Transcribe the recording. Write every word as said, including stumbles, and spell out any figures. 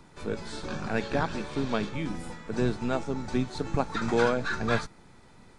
And it got me through my youth, but there's nothing beats a plucking boy. I got